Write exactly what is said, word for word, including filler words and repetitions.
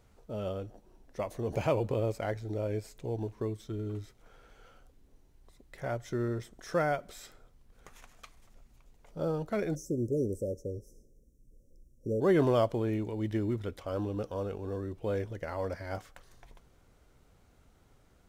Uh, drop from the battle bus, action dice, storm approaches, some captures, some traps. Uh, I'm kind of interested in playing this actually. You know, regular Monopoly, what we do, we put a time limit on it whenever we play, like an hour and a half.